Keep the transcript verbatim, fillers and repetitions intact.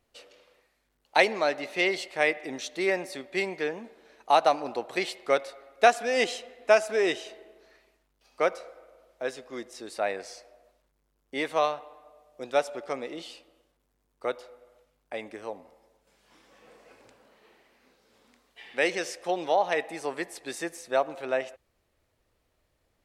Einmal die Fähigkeit, im Stehen zu pinkeln. Adam unterbricht Gott. Das will ich, das will ich. Gott, also gut, so sei es. Eva, und was bekomme ich? Gott, ein Gehirn. Welches Korn Wahrheit dieser Witz besitzt, werden vielleicht